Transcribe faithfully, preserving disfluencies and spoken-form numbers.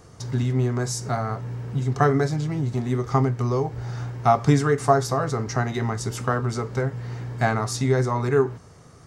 leave me a mess. Uh, you can private message me. You can leave a comment below. Uh, please rate five stars. I'm trying to get my subscribers up there. And I'll see you guys all later.